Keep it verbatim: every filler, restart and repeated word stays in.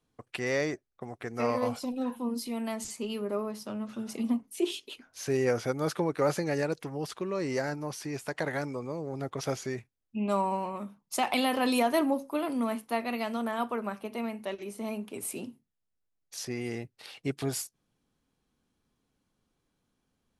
Ok, como que Pero no. eso no funciona así, bro, eso no funciona así. Sí, o sea, no es como que vas a engañar a tu músculo y ya no, sí, está cargando, ¿no? Una cosa así. No, o sea, en la realidad el músculo no está cargando nada por más que te mentalices en que sí. Sí, y pues